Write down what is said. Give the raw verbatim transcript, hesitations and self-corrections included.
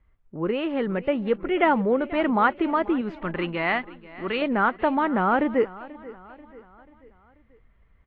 ஒரே ஹெல்மெட்டை எப்படிடா மூணு பேர் மாத்தி மாத்தி யூஸ் பண்றீங்க? ஒரே நாத்தமா நாறுது.